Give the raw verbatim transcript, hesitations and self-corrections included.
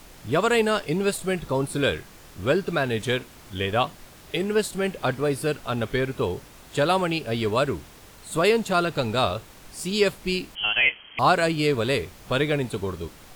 ఎవరైనా investment councillor, wealth manager లేదా investment advisor అన్న పేరుతో చలామణి అయ్యేవారు స్వయంచాలకంగా సిఎఫ్పి, ఆర్ఐఏ వలె పరిగణించకూడదు.